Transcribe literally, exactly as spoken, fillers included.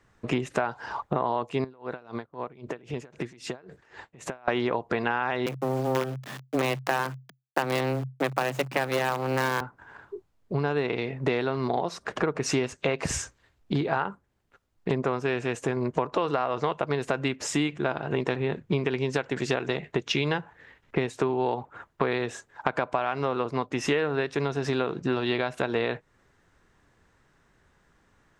conquista o quién logra la mejor inteligencia artificial. Está ahí OpenAI, Google, Meta. También me parece que había una, una de, de Elon Musk, creo que sí es X I A. Entonces, este, por todos lados, ¿no? También está DeepSeek, la, la inteligencia artificial de, de China, que estuvo pues acaparando los noticieros. De hecho, no sé si lo, lo llegaste a leer.